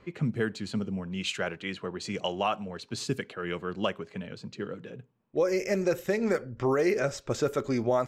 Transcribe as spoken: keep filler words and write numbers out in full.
compared to some of the more niche strategies where we see a lot more specific carryover, like with Kineos and Tiro did. Well, and the thing that Brea specifically wants